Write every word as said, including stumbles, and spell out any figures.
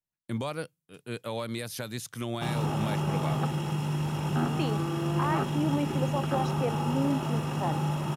Embora a O M S já disse que não é o mais provável. Sim, há aqui uma informação que eu acho que é muito interessante.